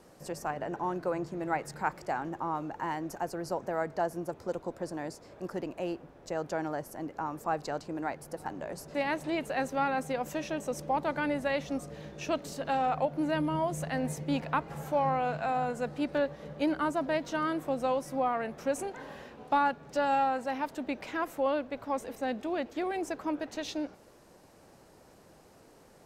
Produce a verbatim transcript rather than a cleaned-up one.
An ongoing human rights crackdown, um, and as a result there are dozens of political prisoners, including eight jailed journalists and um, five jailed human rights defenders. The athletes as well as the officials, the sport organizations should uh, open their mouths and speak up for uh, the people in Azerbaijan, for those who are in prison. But uh, they have to be careful, because if they do it during the competition,